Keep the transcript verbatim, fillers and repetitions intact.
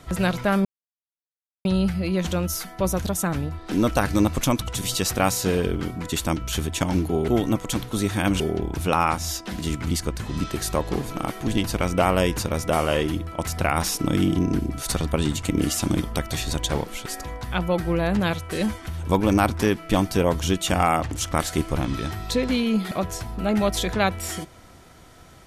z nartami, jeżdżąc poza trasami. No tak, no na początku oczywiście z trasy, gdzieś tam przy wyciągu. Na początku zjechałem w las, gdzieś blisko tych ubitych stoków, no a później coraz dalej, coraz dalej od tras, no i w coraz bardziej dzikie miejsca, no i tak to się zaczęło wszystko. A w ogóle narty? W ogóle narty, piąty rok życia w Szklarskiej Porębie. Czyli od najmłodszych lat